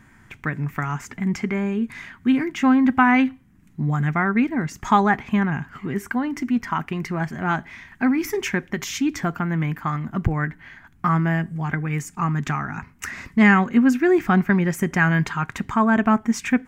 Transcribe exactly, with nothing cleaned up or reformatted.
to Britton Frost, and today we are joined by one of our readers, Paulette Hanna, who is going to be talking to us about a recent trip that she took on the Mekong aboard Ama Waterways Amadara. Now, it was really fun for me to sit down and talk to Paulette about this trip